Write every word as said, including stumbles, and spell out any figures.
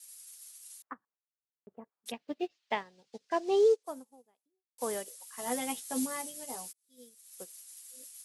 あ、逆逆でした。あの、オカメインコの方がインコよりも体が一回りぐらい大きくって、